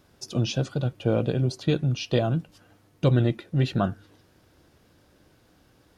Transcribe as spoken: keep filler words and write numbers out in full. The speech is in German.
und Chefredakteur der Illustrierten Stern, Dominik Wichmann.